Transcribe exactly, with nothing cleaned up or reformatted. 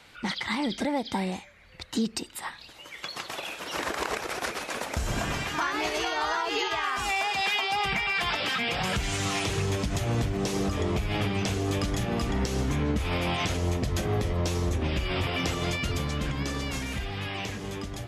Na kraju drveta je ptičica. Familiologija!